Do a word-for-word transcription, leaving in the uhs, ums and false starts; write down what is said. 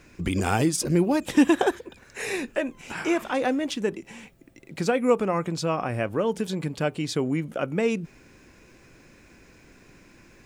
Be nice? I mean, what? And if I, I mentioned that because I grew up in Arkansas, I have relatives in Kentucky, so we've I've made